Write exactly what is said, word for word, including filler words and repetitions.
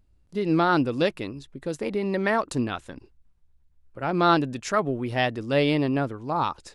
Didn't mind the lickings because they didn't amount to nothing. But I minded the trouble we had to lay in another lot.